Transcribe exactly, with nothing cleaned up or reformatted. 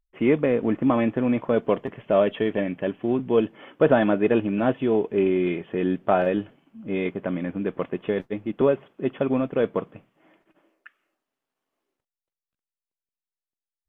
Sí, ve, últimamente el único deporte que estaba hecho diferente al fútbol, pues además de ir al gimnasio, eh, es el pádel, eh, que también es un deporte chévere. ¿Y tú has hecho algún otro deporte?